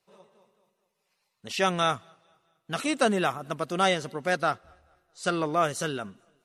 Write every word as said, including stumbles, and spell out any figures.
na siyang uh, nakita nila at napatunayan sa propeta sallallahu alaihi wasallam.